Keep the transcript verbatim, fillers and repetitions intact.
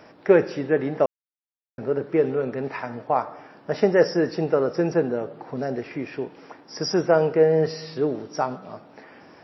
各级的领导很多的辩论跟谈话。那现在是进到了真正的苦难的叙述，十四章跟十五章啊。